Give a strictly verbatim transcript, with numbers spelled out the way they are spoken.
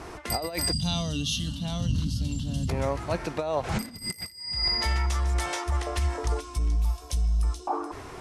I like the power, the sheer power these things had. You know, I like the bell.